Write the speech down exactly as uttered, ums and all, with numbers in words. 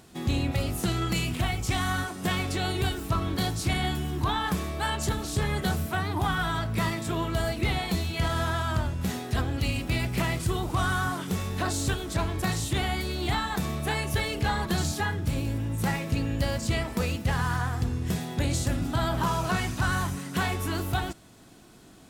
你每次离开家，带着远方的牵挂，把城市的繁华盖住了月牙。当离别开出花，它生长在悬崖，在最高的山顶才听得见回答。没什么好害怕，孩子放。